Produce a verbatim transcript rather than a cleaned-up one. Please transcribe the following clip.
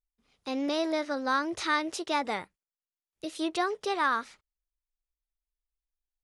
and may live a long time together. If you don't get off,